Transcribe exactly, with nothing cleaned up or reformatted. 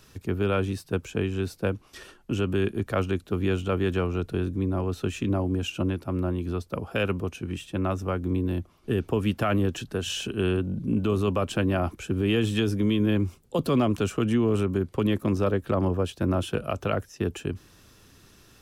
takie wyraziste, przejrzyste, żeby każdy, kto wjeżdża, wiedział, że to jest gmina Łososina. Umieszczony tam na nich został herb, oczywiście nazwa gminy, powitanie, czy też do zobaczenia przy wyjeździe z gminy. O to nam też chodziło, żeby poniekąd zareklamować te nasze atrakcje, czy